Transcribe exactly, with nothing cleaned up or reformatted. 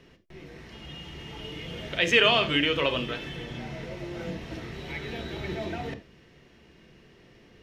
ऐसे ही रहो, वीडियो थोड़ा बन रहा है।